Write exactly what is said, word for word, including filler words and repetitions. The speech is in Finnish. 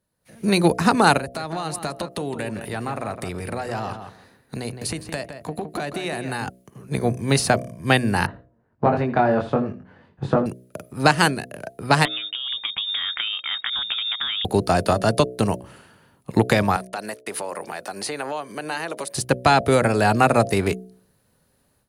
niin kuin hämärretään vaan sitä totuuden ja narratiivin rajaa, niin sitten kun kukaan ei tiedä enää, niin kuin missä mennään, varsinkaan jos on, jos on vähän, vähän lukutaitoa tai tottunut lukemaan nettifoorumeita, niin siinä voi mennä helposti sitten pääpyörälle ja narratiivi